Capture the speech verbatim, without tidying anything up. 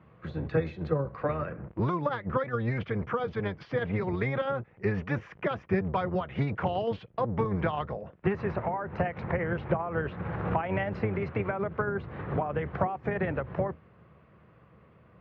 Representations are a crime. LULAC Greater Houston President Sergio Lira is disgusted by what he calls a boondoggle. This is our taxpayers' dollars financing these developers while they profit in the poor